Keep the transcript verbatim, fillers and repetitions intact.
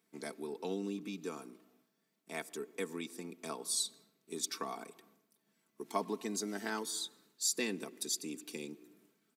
That will only be done after everything else is tried. Republicans in the House, stand up to Steve King.